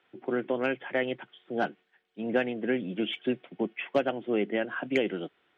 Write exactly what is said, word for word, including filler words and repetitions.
공포를 떠날 차량이 탑승한 민간인들을 이주시킬 두 곳 추가 장소에 대한 합의가 이루어졌습니다.